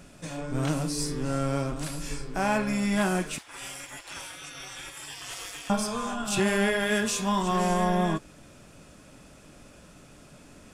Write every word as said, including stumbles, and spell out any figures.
علی اکبر چشمان